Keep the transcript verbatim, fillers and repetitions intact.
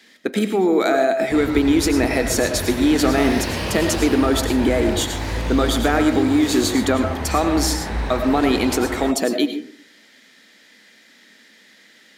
The people uh, who have been using their headsets for years on end tend to be the most engaged, the most valuable users who dump tons of money into the content.